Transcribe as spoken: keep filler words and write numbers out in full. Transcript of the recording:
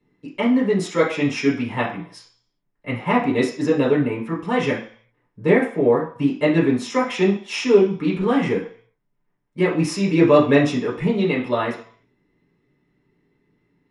The end of instruction should be happiness, and happiness is another name for pleasure. Therefore, the end of instruction should be pleasure. Yet we see the above-mentioned opinion implies